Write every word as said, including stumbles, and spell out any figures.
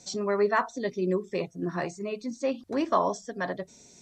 where we've absolutely no faith in the housing agency. We've all submitted a